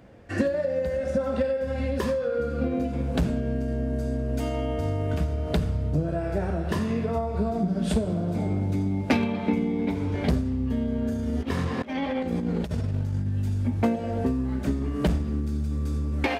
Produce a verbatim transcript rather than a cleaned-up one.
Days don't get easier, but I gotta keep on going strong.